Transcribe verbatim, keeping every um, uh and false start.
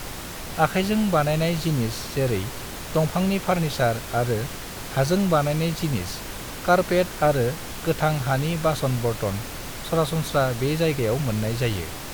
आखाइजों बानायनाय जिनिस जेरै दंफांनि फार्निचार आरो हाजों बानायनाय जिनिस, कारपेट आरो गोथां हानि बासन-बर्तन सरासनस्रा बे जायगायाव मोन्नाय जायो।